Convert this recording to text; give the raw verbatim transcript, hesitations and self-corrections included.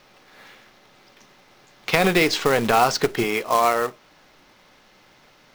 Candidates for endoscopy are